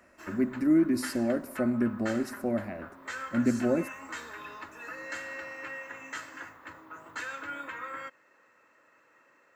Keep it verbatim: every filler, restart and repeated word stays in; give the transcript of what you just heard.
withdrew the sword from the boy's forehead, and the boy